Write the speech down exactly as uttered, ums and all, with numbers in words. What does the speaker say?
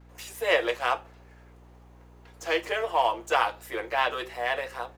พิเศษเลยครับใช้เครื่องหอมจากศรีลังกาโดยแท้เลยครับ